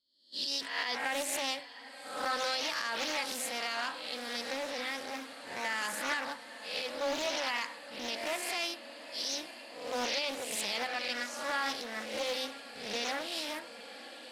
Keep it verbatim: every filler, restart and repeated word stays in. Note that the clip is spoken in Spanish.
Y al parecer, cuando ella abría y cerraba, en el momento de llenar las larvas, podría llegar a meterse ahí y por dentro, que sería la parte más suave y más débil de la hormiga,